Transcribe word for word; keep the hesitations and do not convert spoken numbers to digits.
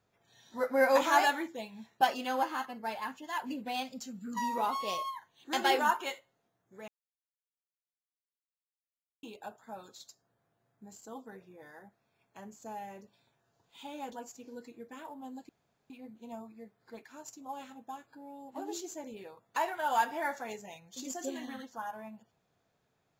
We're, we're over I have it, everything. But you know what happened right after that? We ran into Ruby Rocket. Ruby and by Rocket ran. He approached Miss Silver here and said, "Hey, I'd like to take a look at your Batwoman. Look at your, you know, your great costume. Oh, I have a Batgirl." What did she say to you? I don't know. I'm paraphrasing. She said something yeah. really flattering.